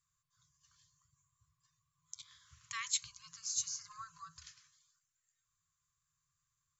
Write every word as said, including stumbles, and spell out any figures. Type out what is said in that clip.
тачки две тысячи седьмой год.